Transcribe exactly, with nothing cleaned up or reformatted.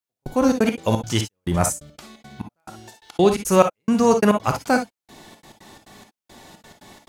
心よりお待ちしております。また当日は沿道での温かい